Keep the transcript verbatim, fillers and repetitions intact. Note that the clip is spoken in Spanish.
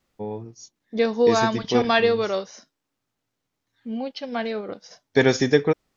Yo ese jugaba tipo mucho de Mario juegos. Bros. Mucho Mario Bros. Pero sí te acuerdas.